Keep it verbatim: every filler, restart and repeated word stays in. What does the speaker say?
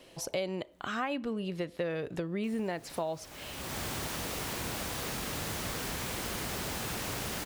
And I believe that the, the reason that's false